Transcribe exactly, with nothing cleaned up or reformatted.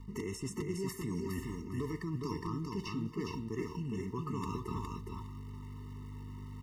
Tesi stesi fiume, dove cantò anche cinque opere in lingua croata.